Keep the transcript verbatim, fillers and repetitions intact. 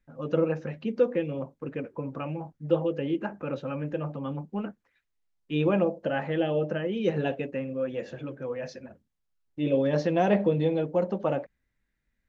otro refresquito que nos, porque compramos dos botellitas, pero solamente nos tomamos una. Y bueno, traje la otra ahí y es la que tengo y eso es lo que voy a cenar. Y lo voy a cenar escondido en el cuarto para que